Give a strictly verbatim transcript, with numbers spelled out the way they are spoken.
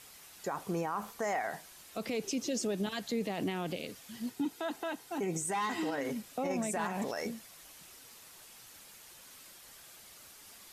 Drop me off there. Okay, teachers would not do that nowadays. Exactly. Oh, exactly.